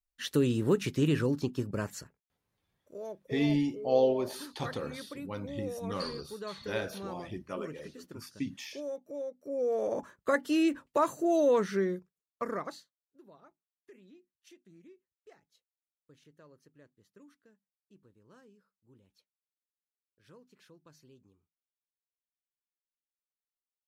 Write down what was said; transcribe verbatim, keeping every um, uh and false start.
что и его четыре желтеньких братца. He always stutters when he's nervous. That's why he delegated the speech. Ко-ко-ко, какие похожи! Раз, два, три, четыре, пять. Посчитала цыплят Пеструшка и повела их гулять. Желтик шел последним.